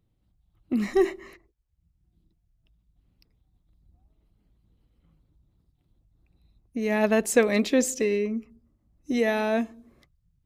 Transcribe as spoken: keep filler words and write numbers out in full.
Yeah, that's so interesting. Yeah.